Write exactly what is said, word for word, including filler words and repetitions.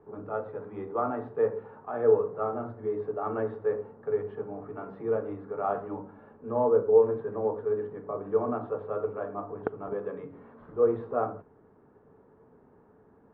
Dokumentacija dvije tisuće dvanaeste. a evo danas dvije tisuće sedamnaeste. krećemo u financiranje i izgradnju nove bolnice, novog središnjeg paviljona sa sadržajima koji su navedeni. Doista